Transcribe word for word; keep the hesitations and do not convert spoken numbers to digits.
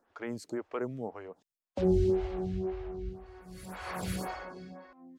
українською перемогою.